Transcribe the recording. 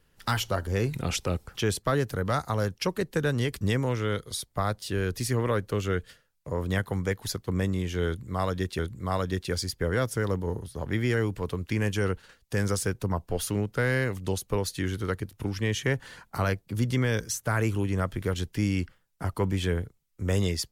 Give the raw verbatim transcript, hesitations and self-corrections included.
Až tak, hej? Až tak. Čiže spať je treba, ale čo keď teda niekto nemôže spať? Ty si hovoril aj to, že v nejakom veku sa to mení, že malé deti, malé deti asi spia viacej, lebo sa vyvíjajú, potom tínedžer, ten zase to má posunuté, v dospelosti už je to také prúžnejšie, ale vidíme starých ľudí napríklad, že tí akoby, že menej